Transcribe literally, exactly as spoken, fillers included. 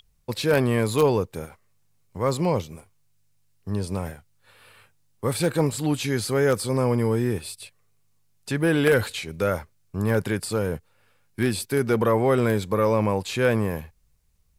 Молчание золота. Возможно. Не знаю. Во всяком случае, своя цена у него есть. Тебе легче, да, не отрицаю. Ведь ты добровольно избрала молчание.